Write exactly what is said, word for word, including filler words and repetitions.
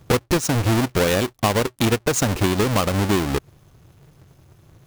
ഒറ്റ സംഖ്യയിൽ പോയാൽ അവർ ഇരട്ട സംഖ്യയിലേ മടങ്ങുകയുള്ളൂ.